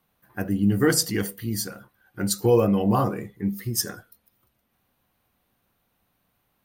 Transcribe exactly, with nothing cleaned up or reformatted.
at the University of Pisa and Scuola Normale in Pisa.